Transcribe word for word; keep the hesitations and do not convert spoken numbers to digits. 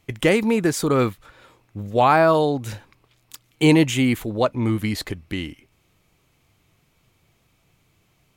it gave me this sort of wild energy for what movies could be.